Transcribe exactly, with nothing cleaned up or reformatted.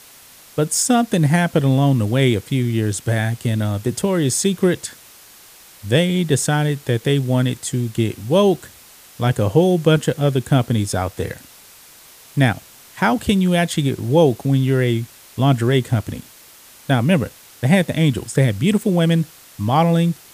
But something happened along the way a few years back, and uh, Victoria's Secret, they decided that they wanted to get woke like a whole bunch of other companies out there. Now, how can you actually get woke when you're a lingerie company? Now, remember, they had the Angels. They had beautiful women modeling